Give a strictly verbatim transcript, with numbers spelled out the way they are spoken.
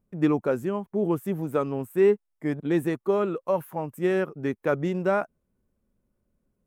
de l'occasion pour aussi vous annoncer que les écoles hors frontières de Cabinda